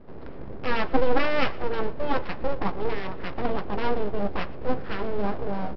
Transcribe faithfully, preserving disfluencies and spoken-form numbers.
พอดีว่าเราเพื่อผักเพิ่งออกไม่นานค่ะก็เลยอยากจะได้จริงๆจากลูกค้าเยอะเลย